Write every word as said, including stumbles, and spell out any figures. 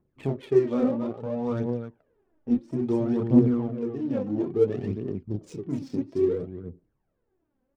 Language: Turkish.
çok şey var ama tam olarak hepsini doğru yapamıyorum dedin ya, bu böyle ekmeksik mi hissettiriyor?